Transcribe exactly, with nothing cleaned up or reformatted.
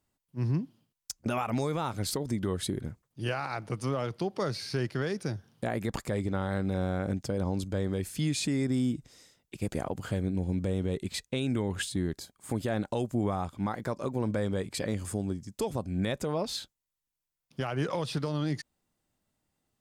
Mm-hmm. Dat waren mooie wagens, toch, die ik doorstuurde? Ja, dat waren toppers, zeker weten. Ja, ik heb gekeken naar een, uh, een tweedehands B M W vier serie. Ik heb jou op een gegeven moment nog een B M W X één doorgestuurd. Vond jij een Opel-wagen, maar ik had ook wel een B M W X één gevonden die toch wat netter was. Ja, die, als je dan een X